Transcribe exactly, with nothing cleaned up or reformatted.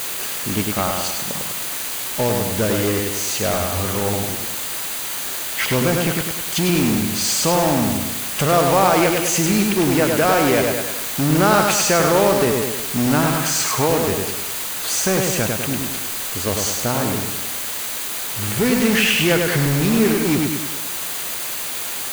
лікарство оддається гробу. Чоловік, як тінь, сон, трава, як цвіт ув'ядає, нахся родить, нах сходить, все ся тут зостає. Видиш, як мір і